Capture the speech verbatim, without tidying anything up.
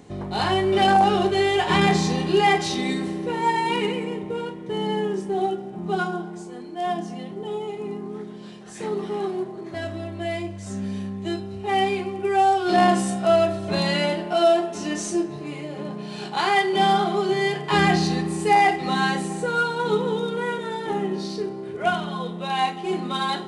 I know that I should let you fade, but there's that box and there's your name. Somehow it never makes the pain grow less or fade or disappear. I know that I should save my soul and I should crawl back in my